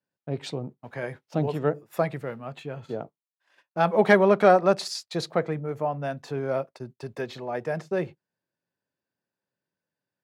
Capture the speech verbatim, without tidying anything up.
Excellent. Okay. Thank well, you very. Thank you very much. Yes. Yeah. Um, okay. Well, look. Uh, let's just quickly move on then to uh, to, to digital identity.